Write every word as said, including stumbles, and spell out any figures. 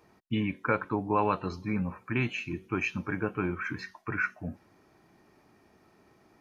и, как-то угловато сдвинув плечи, точно приготовившись к прыжку.